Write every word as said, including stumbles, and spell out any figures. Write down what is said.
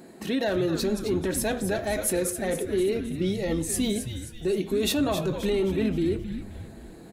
three dimensions intercept the axes at A, B and C, the equation of the plane will be